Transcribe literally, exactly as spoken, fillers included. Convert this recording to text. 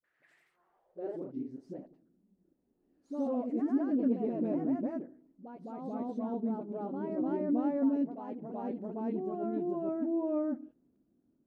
That's what Jesus said. So it's not going to get better and better. By solving the problem of the environment, by providing for the needs of the poor,